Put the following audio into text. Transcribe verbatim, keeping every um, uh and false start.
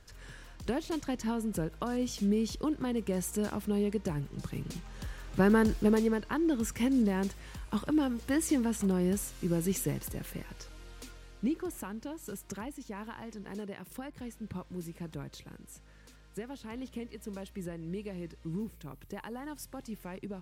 Deutschland dreitausend soll euch, mich und meine Gäste auf neue Gedanken bringen. Weil man, wenn man jemand anderes kennenlernt, auch immer ein bisschen was Neues über sich selbst erfährt. Nico Santos ist dreißig Jahre alt und einer der erfolgreichsten Popmusiker Deutschlands. Sehr wahrscheinlich kennt ihr zum Beispiel seinen Mega-Hit Rooftop, der allein auf Spotify über